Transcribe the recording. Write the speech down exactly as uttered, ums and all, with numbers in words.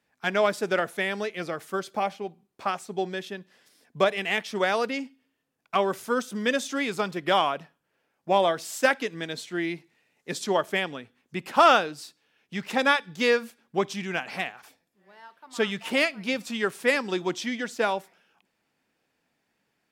I know I said that our family is our first possible, possible mission, but in actuality, our first ministry is unto God, while our second ministry is to our family, because you cannot give what you do not have. Well, come on, so you can't give to your family what you yourself